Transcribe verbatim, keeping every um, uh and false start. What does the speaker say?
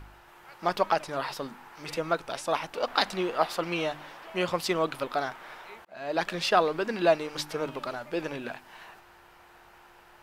ما توقعت اني راح احصل مئتين مقطع الصراحه، توقعت اني احصل مية مية وخمسين واوقف القناه، لكن ان شاء الله باذن الله اني مستمر بالقناه باذن الله.